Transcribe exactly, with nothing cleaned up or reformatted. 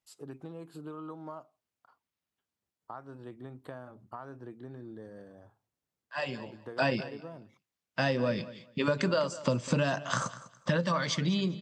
الاتنين اكس دول اللي هم عدد رجلين كام؟ عدد رجلين ايوه الدجاج ايوه تقريبا. ايوه ايوه يبقى كده يا اسطى الفراخ تلاتة وعشرين